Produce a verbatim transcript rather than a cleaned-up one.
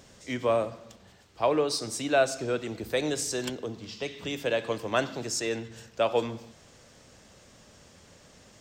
über Paulus und Silas gehört, die im Gefängnis sind, und die Steckbriefe der Konfirmanden gesehen. Darum